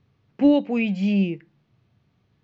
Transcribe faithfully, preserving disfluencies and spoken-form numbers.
попу иди